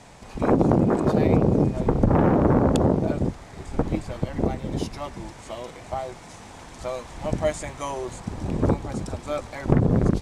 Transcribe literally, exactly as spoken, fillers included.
change. Like, that is a piece of everybody in the struggle. So if I, so if one person goes, one person comes up, everybody